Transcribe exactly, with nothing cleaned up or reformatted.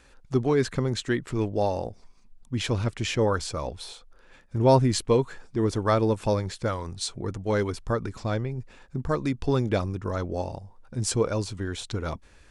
The boy is coming straight for the wall. We shall have to show ourselves." And while he spoke, there was a rattle of falling stones, where the boy was partly climbing and partly pulling down the dry wall, and so Elzevir stood up.